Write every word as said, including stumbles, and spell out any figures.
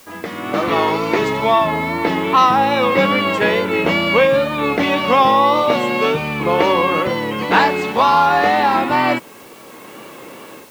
The longest walk I'll ever take will be across the floor. That's why I'm asking.